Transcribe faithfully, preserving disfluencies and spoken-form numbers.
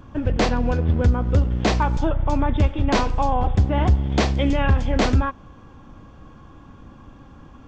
But then I wanted to wear my boots. I put on my jacket, now I'm all set. And now I hear my mouth.